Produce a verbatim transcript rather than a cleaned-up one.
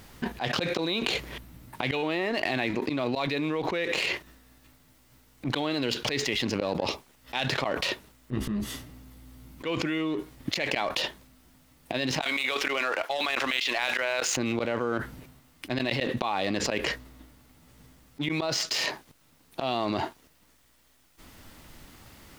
I click the link, I go in, and I you know logged in real quick. Go in, and there's PlayStations available. Add to cart. Mm-hmm. Go through, check out, and then it's having me go through and all my information, address, and whatever, and then I hit buy, and it's like, you must, um,